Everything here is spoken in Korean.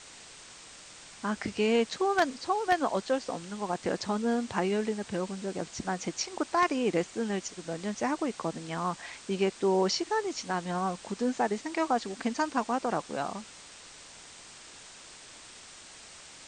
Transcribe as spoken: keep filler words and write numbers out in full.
아 그게 처음엔 처음에는 어쩔 수 없는 것 같아요. 저는 바이올린을 배워본 적이 없지만 제 친구 딸이 레슨을 지금 몇 년째 하고 있거든요. 이게 또 시간이 지나면 굳은 살이 생겨 가지고 괜찮다고 하더라고요.